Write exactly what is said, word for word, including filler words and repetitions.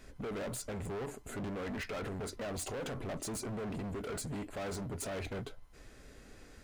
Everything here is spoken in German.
Bewerbsentwurf für die Neugestaltung des Ernst-Reuter-Platzes in Berlin wird als wegweisend bezeichnet.